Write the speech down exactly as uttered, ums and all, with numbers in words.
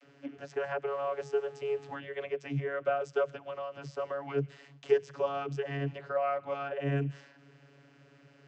It's going to happen on August seventeenth, where you're going to get to hear about stuff that went on this summer with kids clubs and Nicaragua and